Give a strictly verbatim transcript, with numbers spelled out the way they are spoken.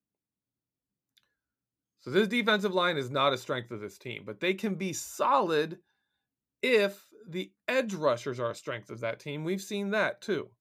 So this defensive line is not a strength of this team, but they can be solid if the edge rushers are a strength of that team. We've seen that too.